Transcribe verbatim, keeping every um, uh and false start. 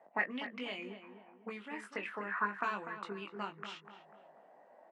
At midday, we rested for a half hour to eat lunch.